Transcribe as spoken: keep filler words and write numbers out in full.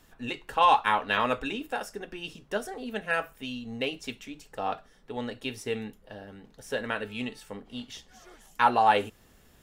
lit cart out now, and I believe that's going to be... He doesn't even have the native treaty card, the one that gives him um, a certain amount of units from each ally.